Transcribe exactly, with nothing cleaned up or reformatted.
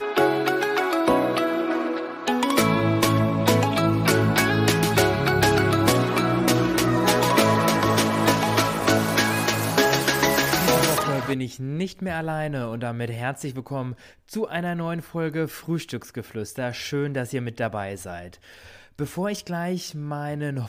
Bin ich nicht mehr alleine und damit herzlich willkommen zu einer neuen Folge Frühstücksgeflüster. Schön, dass ihr mit dabei seid. Bevor ich gleich meinen